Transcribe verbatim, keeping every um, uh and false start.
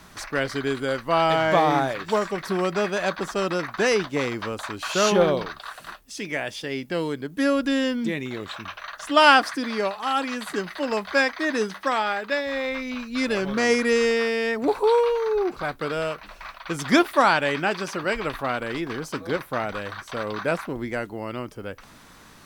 Discretion is advised. advised. Welcome to another episode of They Gave Us a Show. Show. She got Shay Doe in the building. Danny Yoshi. It's live studio audience in full effect. It is Friday. You done made it. Woohoo! Clap it up. It's Good Friday, not just a regular Friday either. It's a Good Friday. So that's what we got going on today.